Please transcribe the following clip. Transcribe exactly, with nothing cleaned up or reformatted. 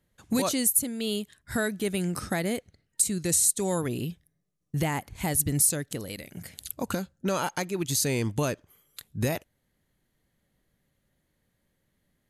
Which what? is, to me, her giving credit to the story that has been circulating. Okay. No, I, I get what you're saying, but that